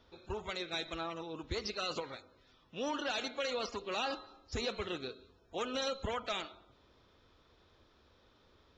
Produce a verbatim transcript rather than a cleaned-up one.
Prove பண்ணியிருக்கான். இப்ப நான் ஒரு பேஜுக்காக சொல்றேன். மூன்று அடிப்படை வஸ்துக்களால் செய்யப்பட்டிருக்கு. ஒன்னு புரோட்டான்,